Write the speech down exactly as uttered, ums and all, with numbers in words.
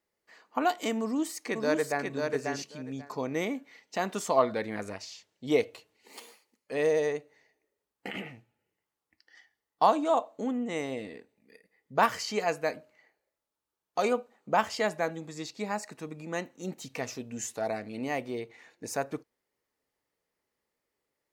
حالا امروز که داره دندون پزشکی میکنه چند تا سوال داریم ازش. یک، آیا اون بخشی از دن... آیا بخشی از دندون پزشکی هست که تو بگی من این تیکش رو دوست دارم؟ یعنی اگه نسبت به